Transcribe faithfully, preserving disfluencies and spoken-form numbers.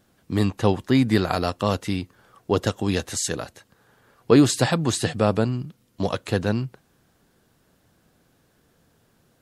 من توطيد العلاقات وتقوية الصلات. ويستحب استحبابا مؤكدا